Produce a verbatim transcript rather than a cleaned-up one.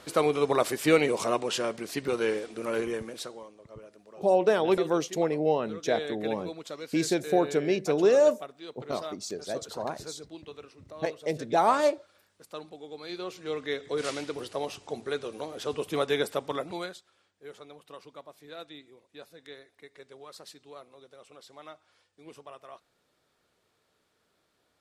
Está muy contento por la afición y ojalá pues sea el principio de, de una alegría inmensa cuando acabe la temporada. Paul, now look at verse twenty-one, chapter one. He said, "For to me to live," well, he says, that's Christ. Hey, and to die? Estar un poco comedidos. Yo creo que hoy realmente pues estamos completos, ¿no? Esa autoestima tiene que estar por las nubes. Ellos han demostrado su capacidad y, y hace que, que, que te vuelvas a situar, ¿no? Que tengas una semana incluso para trabajar.